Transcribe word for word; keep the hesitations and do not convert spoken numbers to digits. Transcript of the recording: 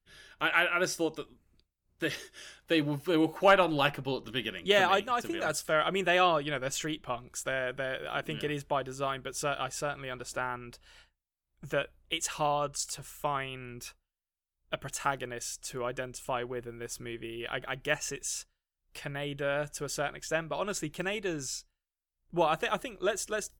I, I just thought that they they were they were quite unlikable at the beginning. Yeah, me, I, I think that's fair. I mean, they are, you know, they're street punks. They're they I think yeah. it is by design, but I certainly understand that it's hard to find a protagonist to identify with in this movie. I, I guess it's Kaneda to a certain extent, but honestly, Kaneda's well. I think I think let's let's